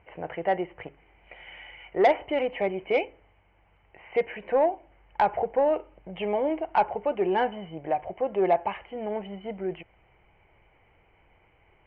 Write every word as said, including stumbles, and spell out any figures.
c'est notre état d'esprit. La spiritualité, c'est plutôt à propos du monde, à propos de l'invisible, à propos de la partie non visible du monde.